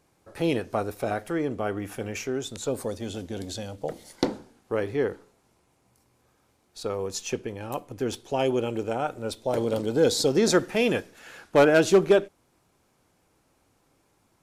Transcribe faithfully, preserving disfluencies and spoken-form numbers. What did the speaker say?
painted by the factory and by refinishers and so forth. Here's a good example right here. So it's chipping out, but there's plywood under that and there's plywood under this. So these are painted, but as you'll get